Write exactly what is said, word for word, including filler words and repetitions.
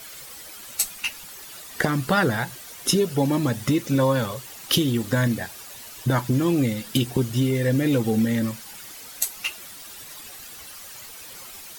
Kampala tye boma madit loyo ki Uganda, dok nonge i kudyere me lobo meno.